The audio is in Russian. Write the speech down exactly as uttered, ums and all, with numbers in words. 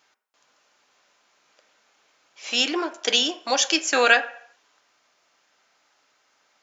фильм три мушкетера